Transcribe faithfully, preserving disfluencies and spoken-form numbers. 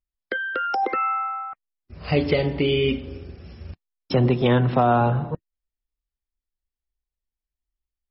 Hai cantik. Cantiknya Anfa.